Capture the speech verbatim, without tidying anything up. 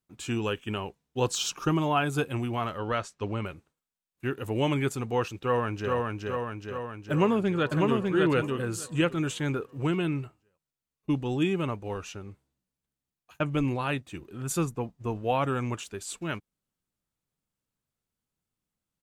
to like, you know, let's criminalize it and we want to arrest the women. If a woman gets an abortion, throw her in jail. Throw her in jail. Throw her in jail. Throw her in jail. And one of the things I tend to agree with is you have to understand that women who believe in abortion have been lied to. This is the, the water in which they swim.